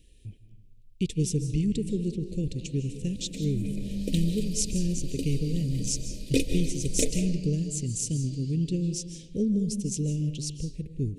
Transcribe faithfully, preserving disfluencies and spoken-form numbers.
It was a beautiful little cottage with a thatched roof and little spires at the gable ends, and pieces of stained glass in some of the windows almost as large as pocket books.